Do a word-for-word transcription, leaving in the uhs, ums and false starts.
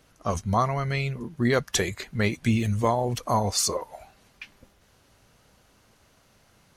of monoamine reuptake may be involved also.